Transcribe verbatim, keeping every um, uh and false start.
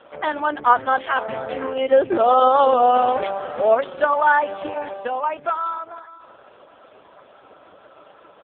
And when I'm not happy to it as well, or so I hear, so I thought.